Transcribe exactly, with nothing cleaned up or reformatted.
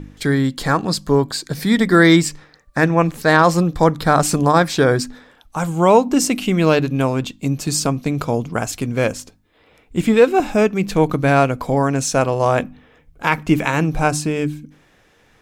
countless books, a few degrees, and one thousand podcasts and live shows, I've rolled this accumulated knowledge into something called Rask Invest. If you've ever heard me talk about a core and a satellite, active and passive,